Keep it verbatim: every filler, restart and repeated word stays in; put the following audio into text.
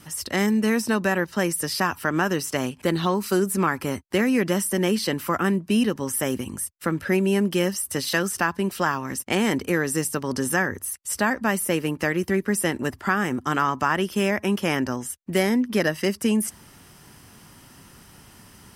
And there's no better place to shop for Mother's Day than Whole Foods Market. They're your destination for unbeatable savings, from premium gifts to show-stopping flowers and irresistible desserts. Start by saving thirty-three percent with Prime on all body care and candles. Then get a fifteen